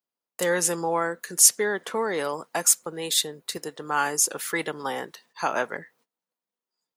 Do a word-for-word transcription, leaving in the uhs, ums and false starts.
There is a more conspiratorial explanation to the demise of Freedomland, however.